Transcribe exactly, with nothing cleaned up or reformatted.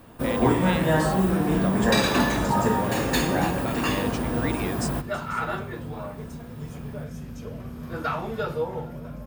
New Man's double chocolate brand cutting edge ingredients. 나 안 하는 게 좋아. 나 혼자서